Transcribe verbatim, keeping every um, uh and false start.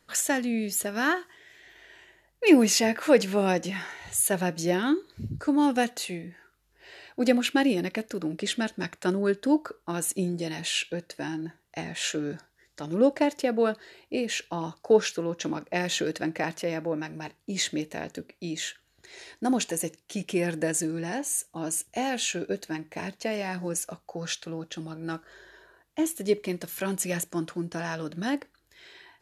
Salut, ça va? Mi újság, hogy vagy? Ça va bien? Comment vas-tu? Ugye most már ilyeneket tudunk is, mert megtanultuk az ingyenes ötven első tanulókártyából, és a kóstolócsomag első ötven kártyájából meg már ismételtük is. Na most ez egy kikérdező lesz az első ötven kártyájához a kóstolócsomagnak. Ezt egyébként a franciász pont hu-n találod meg.